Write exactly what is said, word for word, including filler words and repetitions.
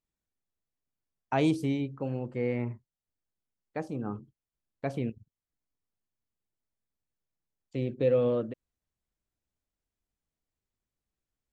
Ahí sí, como que casi no, casi no. Sí, pero